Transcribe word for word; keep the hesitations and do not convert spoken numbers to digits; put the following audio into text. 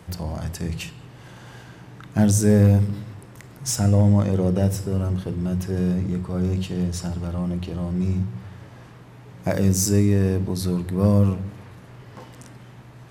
طاعتک. عرض سلام و ارادت دارم خدمت یکایک سروران گرامی، اعزه بزرگوار،